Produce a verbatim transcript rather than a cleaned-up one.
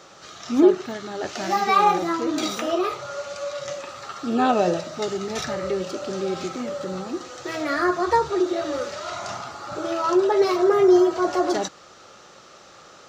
சர்க்கரைனால கரண்டி வச்சு என்ன வேலை பொறுமையாக கரண்டி வச்சு கிண்டி விட்டுட்டு இருக்கணும். நான் பார்த்தா பிடிக்கிறேம்மா, நீ ரொம்ப நேரமாக நீ பார்த்தா